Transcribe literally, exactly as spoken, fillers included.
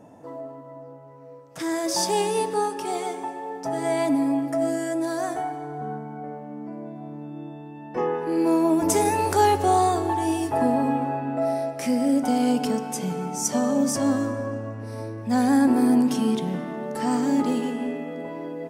다시 보게 되는 그날 모든 걸 버리고 그대 곁에 서서 남은 길을 가리